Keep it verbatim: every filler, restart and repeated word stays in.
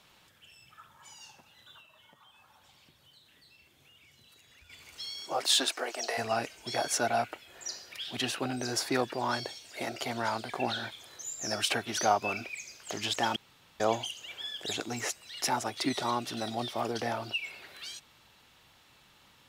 Well, it's just breaking daylight. We got set up. We just went into this field blind and came around the corner, and there was turkeys gobbling. They're just down the hill. There's at least, sounds like two toms, and then one farther down.